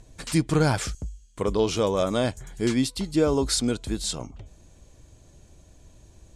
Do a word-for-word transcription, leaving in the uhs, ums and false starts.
«Ты прав», — продолжала она вести диалог с мертвецом.